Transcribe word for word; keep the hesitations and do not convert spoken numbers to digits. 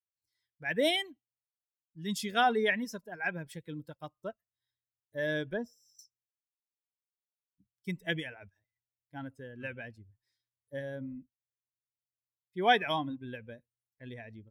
بعدين لانشغالي يعني صرت العبها بشكل متقطع أه بس كنت ابي العبها، كانت لعبه عجيبه. في وايد عوامل باللعبه خليها عجيبه.